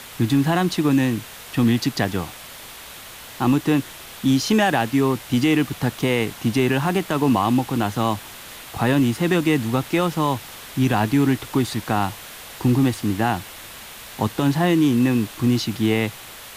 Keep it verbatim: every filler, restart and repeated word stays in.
요즘 사람치고는 좀 일찍 자죠. 아무튼 이 심야 라디오 디제이를 부탁해 디제이를 하겠다고 마음먹고 나서 과연 이 새벽에 누가 깨어서 이 라디오를 듣고 있을까 궁금했습니다. 어떤 사연이 있는 분이시기에